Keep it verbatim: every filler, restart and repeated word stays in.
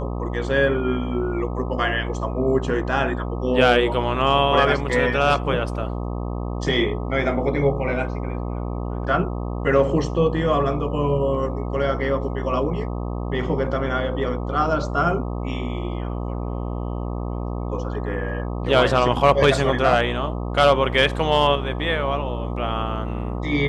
porque es el un grupo que a mí me gusta mucho y tal, y tampoco... Ya, y como no había muchas que... entradas, pues ya está. Sí, no, y tampoco tengo colegas así que les mucho y tal, pero justo, tío, hablando con un colega que iba conmigo a la uni, me dijo que él también había pillado entradas, tal, y a lo mejor no juntos, así que... que ya, pues a lo mejor os podéis encontrar ahí, ¿no? Claro, porque es como de pie o algo, en plan... Sí.